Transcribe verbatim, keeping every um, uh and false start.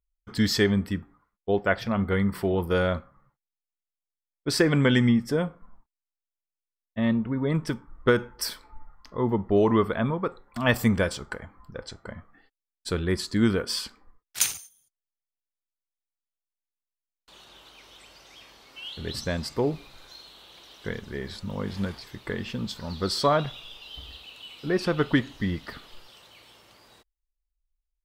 two seventy bolt action, I'm going for the, the seven millimeter. And we went a bit overboard with ammo, but I think that's okay. That's okay. So let's do this. So let's stand still. Okay, there's noise notifications from this side. Let's have a quick peek.